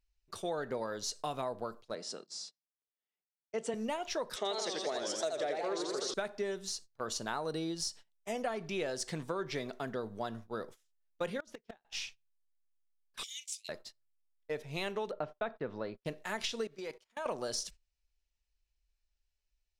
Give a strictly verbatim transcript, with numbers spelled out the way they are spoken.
corridors of our workplaces. It's a natural consequence of diverse perspectives, personalities, and ideas converging under one roof. But here's the catch. Conflict, if handled effectively, can actually be a catalyst